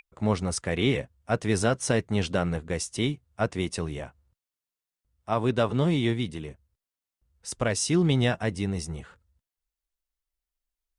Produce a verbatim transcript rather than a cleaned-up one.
«Как можно скорее отвязаться от нежданных гостей», — ответил я. «А вы давно ее видели?» — спросил меня один из них.